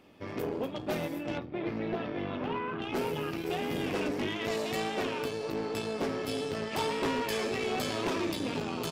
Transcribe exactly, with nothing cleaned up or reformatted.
When my baby left me, she left me a whole lot of mess.